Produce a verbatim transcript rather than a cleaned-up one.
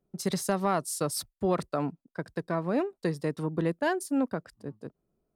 интересоваться спортом как таковым. То есть до этого были танцы, ну как это, это